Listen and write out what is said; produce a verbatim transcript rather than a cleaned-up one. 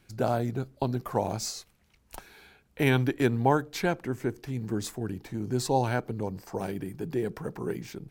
died on the cross. And in Mark chapter fifteen, verse forty-two, this all happened on Friday, the day of preparation.